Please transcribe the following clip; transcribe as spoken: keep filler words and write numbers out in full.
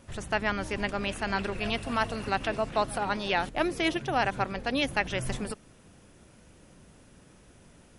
przestawiano z jednego miejsca na drugie, nie tłumacząc dlaczego, po co, ani jak. Ja bym sobie życzyła reformy. To nie jest tak, że jesteśmy